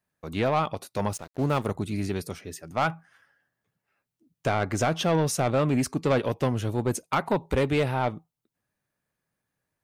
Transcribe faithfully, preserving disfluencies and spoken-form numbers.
diela od Thomasa Kuhna v roku devätnásťstošesťdesiatdva, tak začalo sa veľmi diskutovať o tom, že vôbec ako prebieha